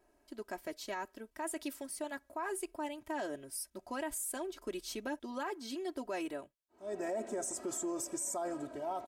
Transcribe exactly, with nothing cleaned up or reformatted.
do Café Teatro, casa que funciona há quase quarenta anos, no coração de Curitiba, do ladinho do Guairão. A ideia é que essas pessoas que saiam do teatro